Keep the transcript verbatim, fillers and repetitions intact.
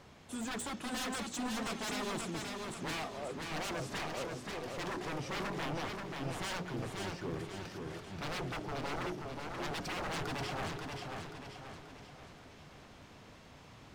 Tuz yoksa tuz almak için ne de para alıyorsunuz? Ya, sonra konuşuyorum da ama insan hakkında konuşuyoruz. Tamam da konuları, arkadaşlar, arkadaşlar.